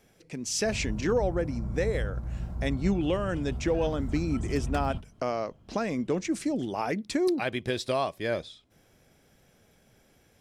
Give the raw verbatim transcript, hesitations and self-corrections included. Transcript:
Concessions, you're already there, and you learn that Joel Embiid is not uh, playing. Don't you feel lied to? I'd be pissed off, yes.